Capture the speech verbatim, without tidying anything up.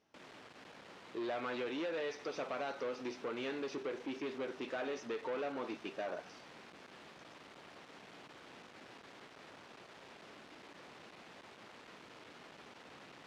La mayoría de estos aparatos disponían de superficies verticales de cola modificadas.